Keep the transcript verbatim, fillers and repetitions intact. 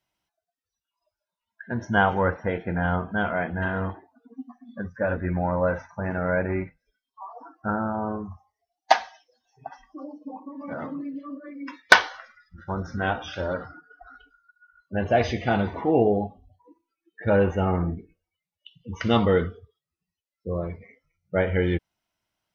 It's not worth taking out. Not right now. It's got to be more or less clean already. Um, so, this one's not shut. And it's actually kind of cool because um, it's numbered. So like right here you